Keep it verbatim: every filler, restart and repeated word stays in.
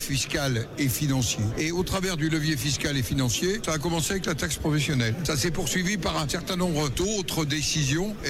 fiscal et financier. Et au travers du levier fiscal et financier, ça a commencé avec la taxe professionnelle. Ça s'est poursuivi par un certain nombre d'autres décisions.